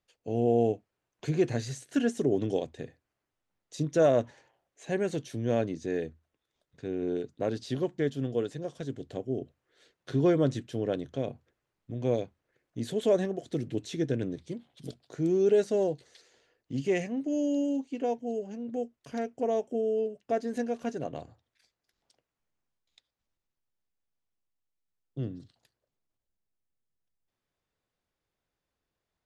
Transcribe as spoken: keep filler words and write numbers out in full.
어 그게 다시 스트레스로 오는 것 같아. 진짜 살면서 중요한 이제 그 나를 즐겁게 해 주는 거를 생각하지 못하고 그거에만 집중을 하니까 뭔가 이 소소한 행복들을 놓치게 되는 느낌? 뭐 그래서 이게 행복이라고 행복할 거라고까진 생각하진 않아. 음.